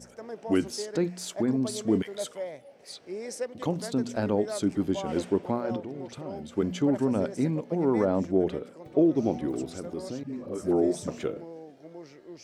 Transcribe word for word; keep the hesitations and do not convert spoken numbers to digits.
With State Swim swimming schools, constant adult supervision is required at all times when children are in or around water. All the modules have the same overall structure.